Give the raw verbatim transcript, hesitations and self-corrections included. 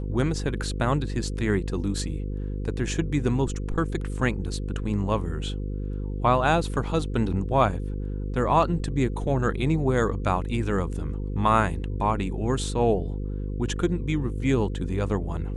Wemyss had expounded his theory to Lucy, that there should be the most perfect frankness between lovers, while as for husband and wife, there oughtn't to be a corner anywhere about either of them, mind, body, or soul, which couldn't be revealed to the other one.